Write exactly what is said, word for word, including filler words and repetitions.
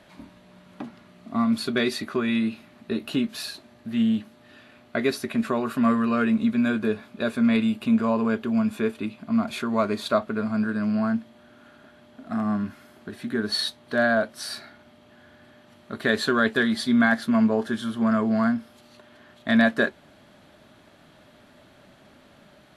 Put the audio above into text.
Um, so basically it keeps the, I guess, the controller from overloading, even though the F M eighty can go all the way up to one fifty. I'm not sure why they stop it at one hundred and one. Um, but if you go to stats, okay, so right there you see maximum voltage was one oh one, and at that